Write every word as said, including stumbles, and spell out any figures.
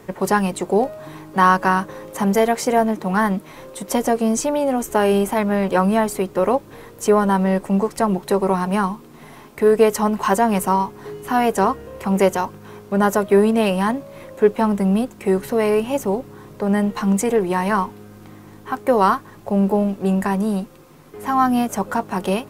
보장해주고 나아가 잠재력 실현을 통한 주체적인 시민으로서의 삶을 영위할 수 있도록 지원함을 궁극적 목적으로 하며 교육의 전 과정에서 사회적, 경제적, 문화적 요인에 의한 불평등 및 교육 소외의 해소 또는 방지를 위하여 학교와 공공, 민간이 상황에 적합하게